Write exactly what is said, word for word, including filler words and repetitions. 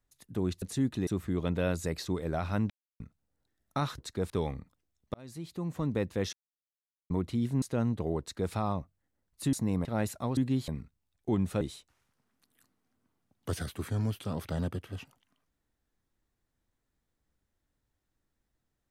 durch Zyklen zu führender sexueller Handlungen. acht. Giftung. Bei Sichtung von Bettwäsche Motiven dann droht Gefahr. Zunehmend ausügigen. Unfähig. Was hast du für Muster auf deiner Bettwäsche?